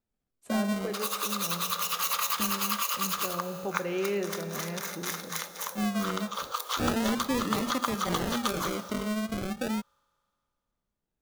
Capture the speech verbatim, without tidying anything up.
Sabe, Uhum. coisa assim, né. Sim. Então, pobreza, né, tudo. Uhum. Eu acho que nessa pegada, esse livro